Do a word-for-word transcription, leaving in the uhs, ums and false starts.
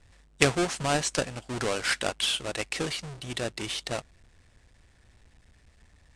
Ihr Hofmeister in Rudolstadt war der Kirchenliederdichter